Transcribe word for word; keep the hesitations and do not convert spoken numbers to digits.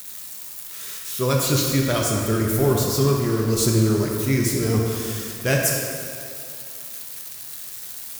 So that's just two thousand thirty-four. So some of you are listening and are like, geez, you know, that's